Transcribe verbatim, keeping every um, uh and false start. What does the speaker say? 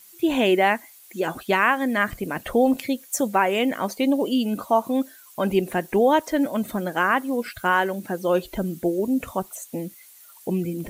Die Hader, die auch Jahre nach dem Atomkrieg zuweilen aus den Ruinen krochen und dem verdorrten und von Radiostrahlung verseuchten Boden trotzten, um den